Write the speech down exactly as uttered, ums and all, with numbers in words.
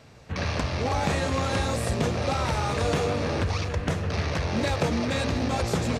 Why anyone else in the Bible never meant much to